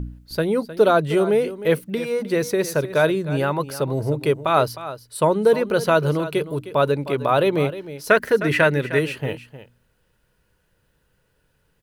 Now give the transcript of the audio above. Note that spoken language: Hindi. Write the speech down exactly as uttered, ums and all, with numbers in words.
संयुक्त राज्यों में एफ़डीए जैसे सरकारी नियामक समूहों के पास सौंदर्य प्रसाधनों के उत्पादन के बारे में सख्त दिशानिर्देश हैं।